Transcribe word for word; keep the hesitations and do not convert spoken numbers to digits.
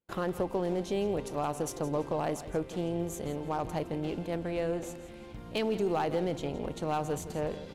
confocal imaging, which allows us to localize proteins in wild-type and mutant embryos. And we do live imaging, which allows us to